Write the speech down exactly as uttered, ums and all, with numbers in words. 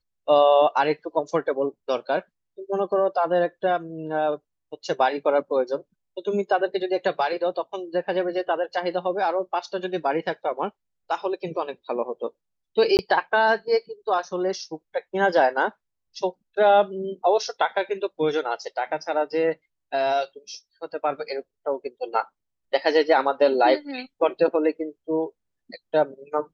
আহ আর একটু কমফোর্টেবল দরকার। তুমি মনে করো তাদের একটা উম, আহ, হচ্ছে বাড়ি করার প্রয়োজন। তো তুমি তাদেরকে যদি একটা বাড়ি দাও, তখন দেখা যাবে যে তাদের চাহিদা হবে আরো পাঁচটা যদি বাড়ি থাকতো আমার, তাহলে কিন্তু অনেক ভালো হতো। তো এই টাকা দিয়ে কিন্তু আসলে সুখটা কেনা যায় না। সুখটা উম, অবশ্য টাকা কিন্তু প্রয়োজন আছে, টাকা ছাড়া যে আহ তুমি সুখী হতে পারবে এরকমটাও কিন্তু না। দেখা যায় যে আমাদের হুম লাইফ হুম। লিড করতে হলে কিন্তু একটা মিনিমাম